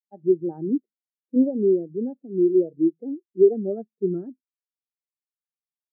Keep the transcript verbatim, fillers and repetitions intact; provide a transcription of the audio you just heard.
Els islàmics provenia d'una família rica i era molt estimat